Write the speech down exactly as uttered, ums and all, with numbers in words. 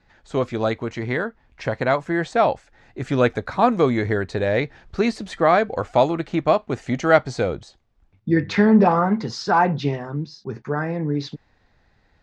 So if you like what you hear, check it out for yourself. If you like the convo you hear today, please subscribe or follow to keep up with future episodes. You're turned on to Side Jams with Brian Reese.